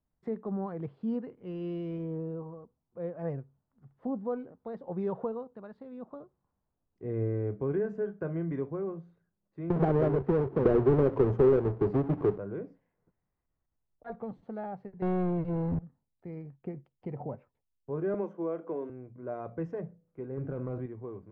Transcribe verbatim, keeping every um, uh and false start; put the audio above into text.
sé cómo elegir, eh, eh, a ver, fútbol, pues, o videojuego, ¿te parece videojuego? Eh, podría ser también videojuegos. Sí, vale, vale, por alguna consola en específico, tal vez. ¿Cuál consola se te, te- que quieres jugar? Podríamos jugar con la P C, que le entran más videojuegos, ¿no?